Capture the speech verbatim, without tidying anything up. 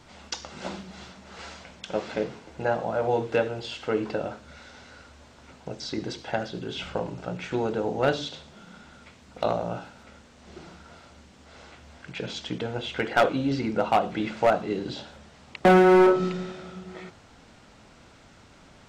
Okay, now I will demonstrate, uh, let's see, this passage is from Fanciulla del West, uh, just to demonstrate how easy the high B flat is.